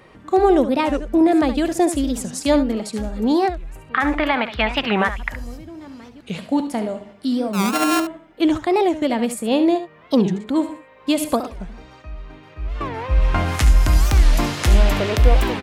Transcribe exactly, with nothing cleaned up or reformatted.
cómo lograr una mayor sensibilización de la ciudadanía ante la emergencia climática. Escúchalo y óyelo en los canales de la B C N, en YouTube y Spotify.